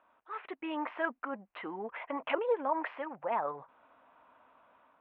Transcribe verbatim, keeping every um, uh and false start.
After being so good too, and coming along so well.